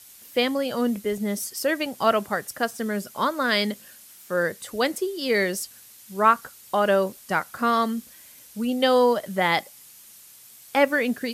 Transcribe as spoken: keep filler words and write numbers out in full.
family-owned business serving auto parts customers online for twenty years, rock auto dot com. We know that ever-increasing